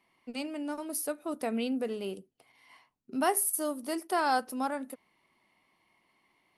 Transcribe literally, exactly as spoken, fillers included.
اتنين منهم الصبح وتمرين بالليل. بس وفضلت اتمرن كده